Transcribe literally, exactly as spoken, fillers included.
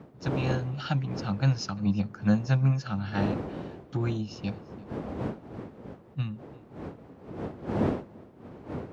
这边旱冰场更少一点，可能真冰场还多一些。嗯。